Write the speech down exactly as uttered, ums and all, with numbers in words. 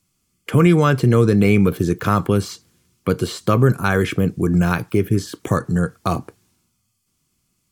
Tony wanted to know the name of his accomplice, but the stubborn Irishman would not give his partner up.